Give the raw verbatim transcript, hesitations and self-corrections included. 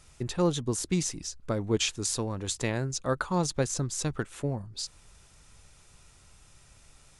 Intelligible species, by which the soul understands, are caused by some separate forms.